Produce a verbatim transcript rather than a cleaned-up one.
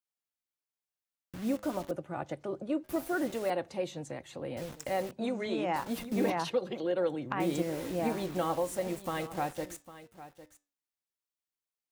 You come up with a project. You prefer to do adaptations, actually, and, and you read. Yeah. You, you yeah. actually literally read. I do, yeah. You read novels and you find projects.